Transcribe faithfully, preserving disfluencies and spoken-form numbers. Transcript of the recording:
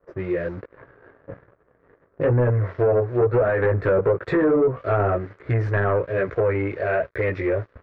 the end. And then we'll we'll dive into book two. Um, he's now an employee at Pangea,